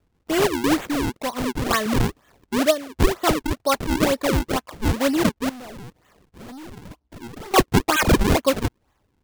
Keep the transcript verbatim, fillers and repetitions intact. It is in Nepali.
त्यही बीस मिनटको अन्तरालमा निरन्तर खालको पठिरहेको एउटा खबरले